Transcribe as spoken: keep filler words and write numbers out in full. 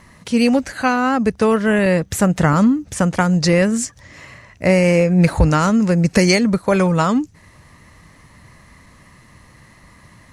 מכירים אותך בתור פסנתרן, פסנתרן ג'אז, מכונן ומטייל בכל העולם.